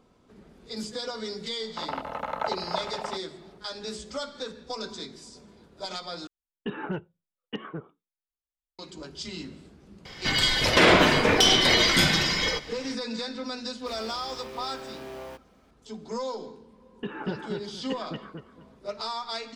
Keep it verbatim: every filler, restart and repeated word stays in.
instead of engaging in negative and destructive politics that have allowed to achieve. Ladies and gentlemen, this will allow the party to grow and to ensure that our ideas